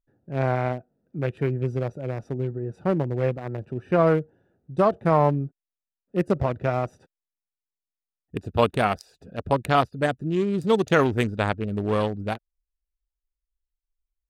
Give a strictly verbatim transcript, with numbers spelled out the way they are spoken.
Uh, make sure you visit us at our salubrious home on the web, unnatural show dot com. It's a podcast. It's a podcast. A podcast about the news and all the terrible things that are happening in the world that